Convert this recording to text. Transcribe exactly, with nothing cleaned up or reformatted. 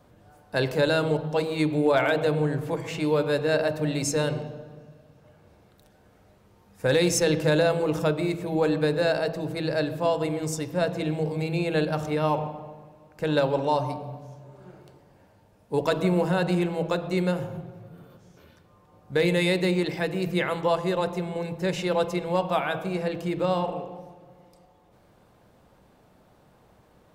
الكلام الطيب وعدم الفحش وبذاءة اللسان، فليس الكلام الخبيث والبذاءة في الألفاظ من صفات المؤمنين الأخيار، كلا والله. أقدم هذه المقدمة بين يدي الحديث عن ظاهرة منتشرة وقع فيها الكبار